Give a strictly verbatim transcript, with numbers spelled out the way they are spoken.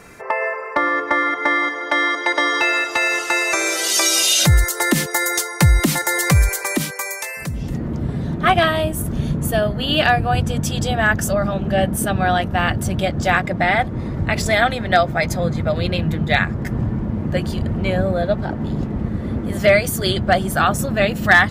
Hi guys! So we are going to T J Maxx or Home Goods, somewhere like that, to get Jack a bed. Actually, I don't even know if I told you, but we named him Jack. The cute new little puppy. He's very sweet, but he's also very fresh.